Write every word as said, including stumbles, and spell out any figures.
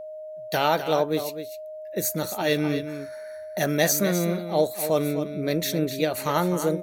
da, glaube ich, ist nach einem Ermessen auch von Menschen, die erfahren sind,